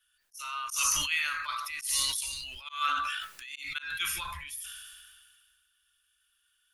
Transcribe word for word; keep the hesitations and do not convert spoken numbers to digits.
Ça, ça pourrait impacter son, son moral et même deux fois plus.